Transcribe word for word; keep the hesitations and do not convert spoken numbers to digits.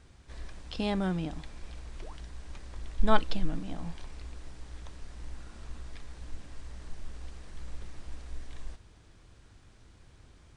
Chamomile. Not chamomile.